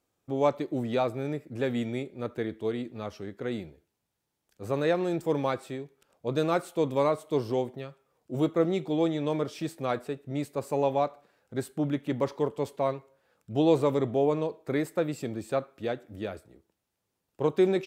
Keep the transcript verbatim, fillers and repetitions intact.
бувати ув'язнених для війни на території нашої країни. За наявною інформацією, одинадцятого-дванадцятого жовтня у виправній колонії номер шістнадцять міста Салават Республіки Башкортостан було завербовано триста вісімдесят п'ять в'язнів. Противник